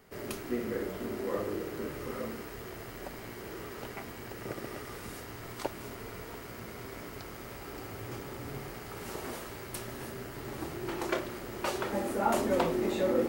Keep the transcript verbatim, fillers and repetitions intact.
feedback to whoever if, um, That's after official